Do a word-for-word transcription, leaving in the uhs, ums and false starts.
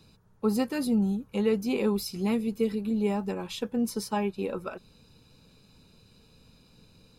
Aux États-Unis, Elodie est aussi l'invitée régulière de la Chopin Society of Art.